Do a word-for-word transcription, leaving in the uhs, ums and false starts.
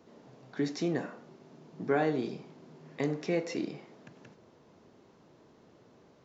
Kristina Brylee and Kattie